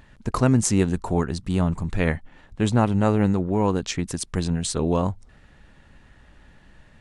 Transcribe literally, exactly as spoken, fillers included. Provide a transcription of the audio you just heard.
The clemency of the court is beyond compare. There's not another in the world that treats its prisoners so well.